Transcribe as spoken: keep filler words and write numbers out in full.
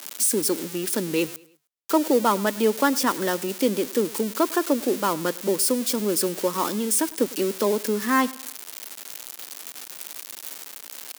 sử dụng ví phần mềm. Công cụ bảo mật. Điều quan trọng là ví tiền điện tử cung cấp các công cụ bảo mật bổ sung cho người dùng của họ nhưng xác thực yếu tố thứ hai.